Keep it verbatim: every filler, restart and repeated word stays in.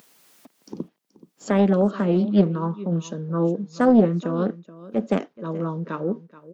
細佬喺元朗洪順路收養咗一隻流浪狗